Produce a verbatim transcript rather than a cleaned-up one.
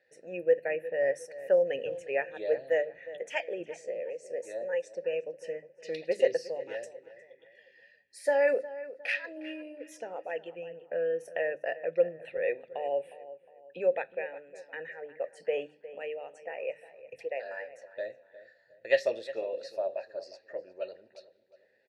You were the very first filming interview I had yeah. with the, the Tech Leaders series, so it's yeah. nice to be able to, to revisit the format. Yeah. So, can you start by giving us a, a run-through of your background and how you got to be where you are today, if, if you don't mind? Okay. I guess I'll just go as far back as is probably relevant.